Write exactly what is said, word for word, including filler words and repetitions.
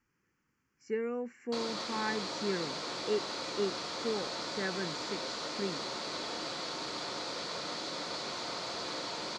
zero four five zero, eight eight four, seven six three.